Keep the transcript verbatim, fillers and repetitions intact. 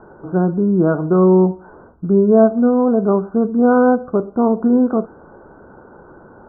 Un billardo, billardo, la danse bien, trop tant pis quand